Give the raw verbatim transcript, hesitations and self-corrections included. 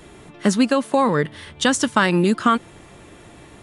As we go forward, justifying new content